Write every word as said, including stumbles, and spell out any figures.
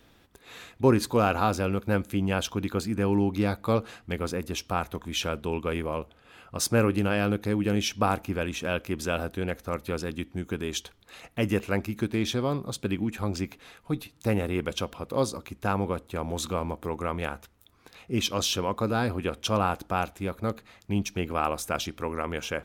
Boris Kollár házelnök nem finnyáskodik az ideológiákkal, meg az egyes pártok viselt dolgaival. A Smerodina elnöke ugyanis bárkivel is elképzelhetőnek tartja az együttműködést. Egyetlen kikötése van, az pedig úgy hangzik, hogy tenyerébe csaphat az, aki támogatja a mozgalma programját. És az sem akadály, hogy a családpártiaknak nincs még választási programja se.